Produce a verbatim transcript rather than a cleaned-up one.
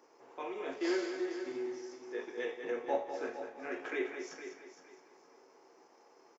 For me, my favorite place is the, the, the boxes, you know, the crates.